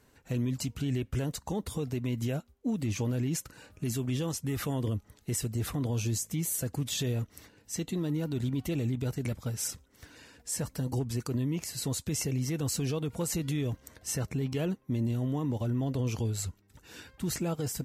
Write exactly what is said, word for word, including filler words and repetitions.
Elle multiplie les plaintes contre des médias ou des journalistes, les obligeant à se défendre. Et se défendre en justice, ça coûte cher. C'est une manière de limiter la liberté de la presse. Certains groupes économiques se sont spécialisés dans ce genre de procédure, certes légales, mais néanmoins moralement dangereuses. Tout cela reste